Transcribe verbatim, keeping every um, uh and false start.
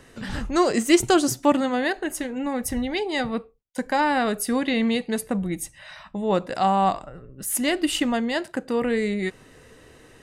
Ну, здесь тоже спорный момент, но тем, ну, тем не менее, вот такая теория имеет место быть. Вот. А следующий момент, который